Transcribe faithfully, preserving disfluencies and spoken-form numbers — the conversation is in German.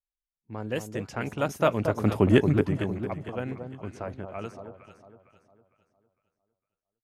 Man lässt den Tanklaster unter kontrollierten Bedingungen abbrennen und zeichnet alles auf.